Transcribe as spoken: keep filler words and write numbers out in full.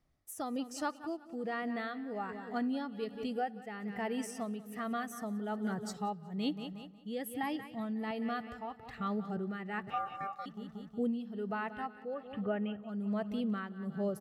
समीक्षकको पुरा नाम वा अन्य व्यक्तिगत जानकारी समीक्षामा संलग्न छ भने यसलाई अनलाइनमा थप ठाउँहरूमा राखी उनीहरूबाट पोस्ट गर्ने अनुमति माग्नुहोस्।